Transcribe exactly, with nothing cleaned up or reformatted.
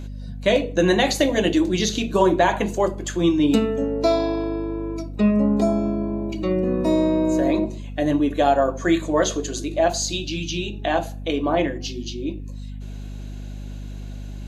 Okay, then the next thing we're going to do, we just keep going back and forth between the thing, and then we've got our pre-chorus, which was the F, C, G, G, F, A minor, G, G.